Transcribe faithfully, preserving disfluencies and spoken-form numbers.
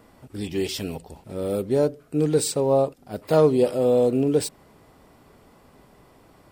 ګریجویشن وکړو. بیا نولس سوه اته اویا نولس